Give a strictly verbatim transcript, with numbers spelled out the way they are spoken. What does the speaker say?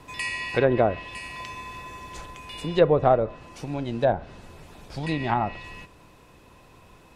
그러니까 중재보살의 주문인데 불임이 하나